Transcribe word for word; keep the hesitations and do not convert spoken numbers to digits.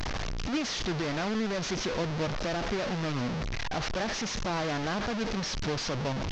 Dnes študuje na univerzite odbor terapia umení a v praxi spája nápaditým spôsobom